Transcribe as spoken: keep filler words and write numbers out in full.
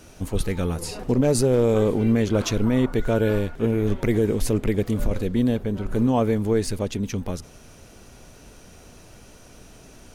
Am fost egalați. Urmează un meci la Cermei pe care o să-l pregătim foarte bine pentru că nu avem voie să facem niciun pas.